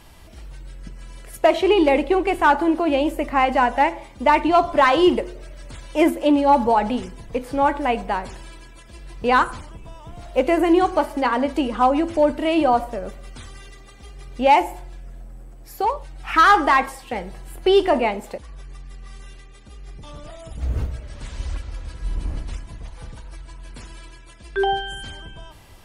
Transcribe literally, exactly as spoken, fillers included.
Specially लड़कियों के साथ उनको यही सिखाया जाता है that your pride is in your body. It's not like that. या it is in your personality, how you portray yourself. Yes, so have that strength, speak against it.